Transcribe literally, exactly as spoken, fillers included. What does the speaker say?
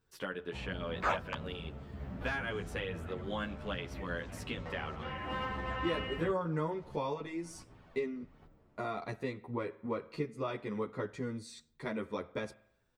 started the show, it definitely, that I would say is the one place where it skipped out on. Yeah, there are known qualities in, uh, I think, what, what kids like and what cartoons kind of like best